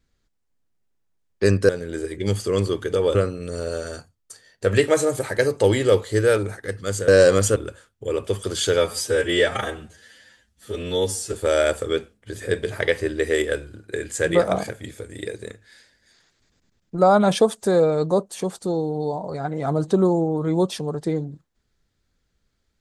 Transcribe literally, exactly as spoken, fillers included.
انت يعني اللي زي جيم اوف ثرونز وكده ولا آه، طب ليك مثلا في الحاجات الطويلة وكده، الحاجات مثلا آه، مثلا ولا بتفقد الشغف سريعا في النص، ف... فبتحب الحاجات اللي هي ال- السريعة بقى الخفيفة دي يعني. لا انا شفت جوت شفته، يعني عملت له ريواتش مرتين.